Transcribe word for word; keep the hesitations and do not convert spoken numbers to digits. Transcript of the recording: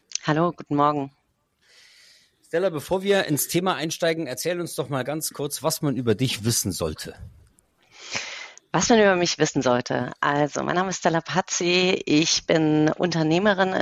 Hallo, guten Morgen. Stella, bevor wir ins Thema einsteigen, erzähl uns doch mal ganz kurz, was man über dich wissen sollte. Was man über mich wissen sollte. Also, mein Name ist Stella Pazzi. Ich bin Unternehmerin